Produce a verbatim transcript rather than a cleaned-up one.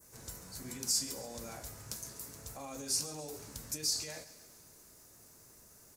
So we can see all of that. Uh, this little diskette